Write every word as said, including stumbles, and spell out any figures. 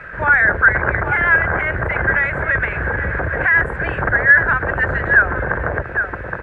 Choir for your ten out of ten synchronized swimming. Cast meet for your competition show.